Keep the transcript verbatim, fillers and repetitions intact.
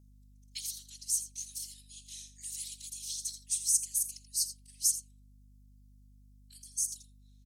Elle frappa de ses poings fermés le verre épais des vitres jusqu'à ce qu'elles ne sentent plus ses mains. Un instant,